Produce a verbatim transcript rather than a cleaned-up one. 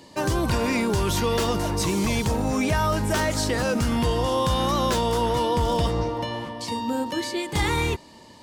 对我说，请你不要再沉默。什么不是